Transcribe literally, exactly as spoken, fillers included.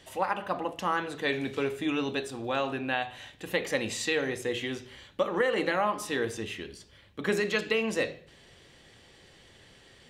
flat a couple of times, occasionally put a few little bits of weld in there to fix any serious issues, but really there aren't serious issues because it just dings it.